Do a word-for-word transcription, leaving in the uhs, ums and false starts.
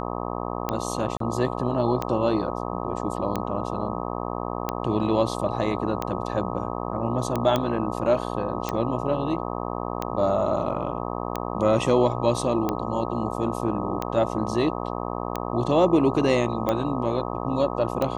بس عشان زهقت منها قلت اغير. كنت بشوف لو انت مثلا تقول لي وصفة لحاجة كده انت بتحبها. انا مثلا بعمل الفراخ الشاورما فراخ دي ب... بشوح بصل وطماطم وفلفل وبتاع في الزيت وتوابل وكده يعني، وبعدين بكون مقطع الفراخ